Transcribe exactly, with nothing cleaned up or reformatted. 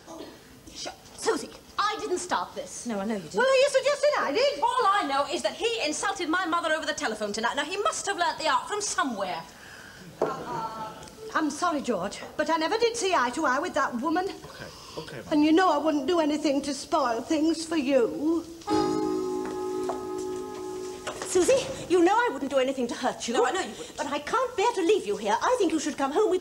Shut. Susie, I didn't start this. No, I know you didn't. Well, you suggested I did. All I know is that he insulted my mother over the telephone tonight. Now, he must have learnt the art from somewhere. Uh, I'm sorry, George, but I never did see eye to eye with that woman. Okay, okay, Mum. And you know I wouldn't do anything to spoil things for you. Susie, you know I wouldn't do anything to hurt you. No, I know you wouldn't. But I can't bear to leave you here. I think you should come home with